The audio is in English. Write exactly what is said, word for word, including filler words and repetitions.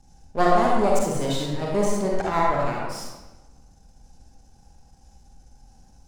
While at the exposition, I visited the Opera House.